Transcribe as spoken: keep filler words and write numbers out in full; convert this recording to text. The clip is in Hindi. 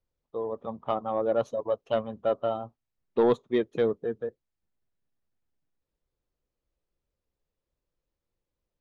तो मतलब खाना वगैरह सब अच्छा मिलता था, दोस्त भी अच्छे होते थे।